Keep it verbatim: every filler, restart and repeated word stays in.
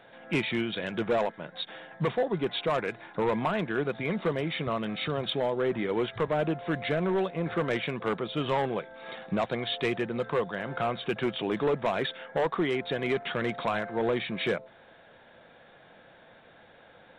issues, and developments. Before we get started, a reminder that the information on Insurance Law Radio is provided for general information purposes only. Nothing stated in the program constitutes legal advice or creates any attorney-client relationship.